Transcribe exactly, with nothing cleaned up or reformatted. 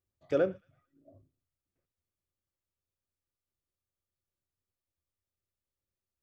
الكلام.